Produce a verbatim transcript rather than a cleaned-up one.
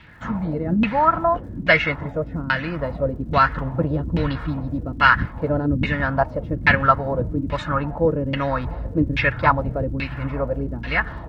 subire a Livorno dai centri sociali, dai soliti quattro ubriaconi figli di papà che non hanno bisogno di andarsi a cercare un lavoro e quindi possono rincorrere noi mentre cerchiamo di fare politica in giro per l'Italia,